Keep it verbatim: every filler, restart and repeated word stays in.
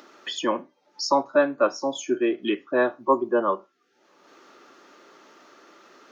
s'entraînent à censurer les frères Bogdanov.